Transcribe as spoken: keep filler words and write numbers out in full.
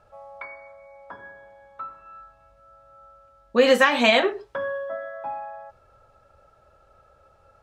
Wait, is that him?